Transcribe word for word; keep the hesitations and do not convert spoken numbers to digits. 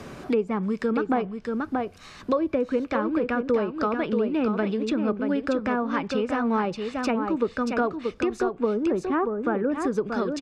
Để giảm nguy cơ mắc bệnh, nguy cơ mắc bệnh, Bộ Y tế khuyến cáo người cao tuổi có bệnh lý nền và những trường hợp nguy cơ cao hạn chế ra ngoài, tránh khu vực công cộng, tiếp xúc với người khác và luôn sử dụng khẩu trang.